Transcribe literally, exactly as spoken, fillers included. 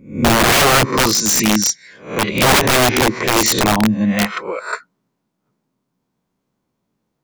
more processes, but individually placed along the network.